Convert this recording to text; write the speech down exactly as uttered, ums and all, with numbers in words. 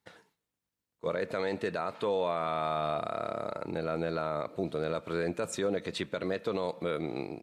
correttamente dato a, nella, nella, appunto nella presentazione, che ci permettono ehm,